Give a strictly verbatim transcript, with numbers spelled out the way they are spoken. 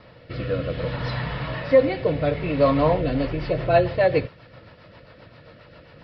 Se había compartido, ¿no?, una noticia falsa de